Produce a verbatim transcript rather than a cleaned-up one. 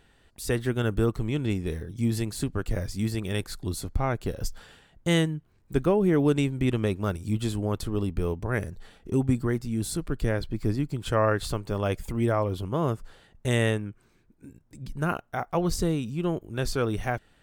said you're going to build community there using Supercast, using an exclusive podcast. And the goal here wouldn't even be to make money. You just want to really build brand. It would be great to use Supercast because you can charge something like three dollars a month, and not, I would say you don't necessarily have